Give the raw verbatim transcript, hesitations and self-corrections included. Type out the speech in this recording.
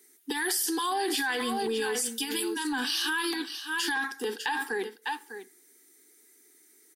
Their smaller driving smaller wheels driving giving wheels. them a higher, higher tractive effort. effort.